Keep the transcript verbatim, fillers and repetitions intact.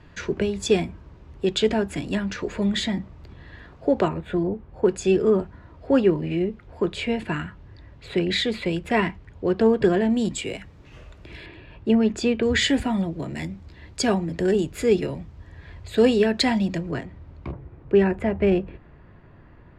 处卑贱，也知道怎样处丰盛，或饱足，或饥饿，或有余，或缺乏，随是随在，我都得了秘诀。因为基督释放了我们，叫我们得以自由，所以要站立得稳，不要再被